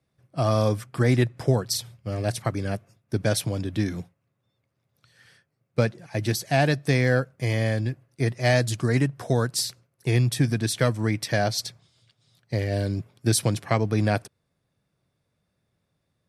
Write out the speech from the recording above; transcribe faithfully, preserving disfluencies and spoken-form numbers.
of graded ports. Well, that's probably not the best one to do. But I just add it there, and it adds graded ports into the discovery test. And this one's probably not.